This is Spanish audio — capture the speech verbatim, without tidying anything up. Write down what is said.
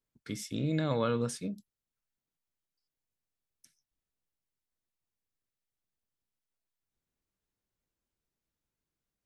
piscina o algo así.